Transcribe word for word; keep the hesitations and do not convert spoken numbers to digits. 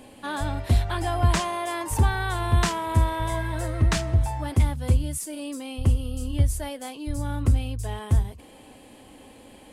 I'll go ahead and smile. Whenever you see me, you say that you want me back.